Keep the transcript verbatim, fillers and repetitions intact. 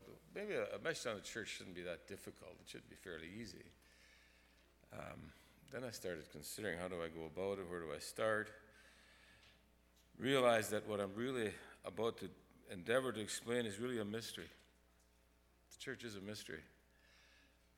maybe a, a message on the church shouldn't be that difficult. It should be fairly easy. Um, then I started considering, how do I go about it? Where do I start? Realized that what I'm really about to endeavor to explain is really a mystery. The church is a mystery.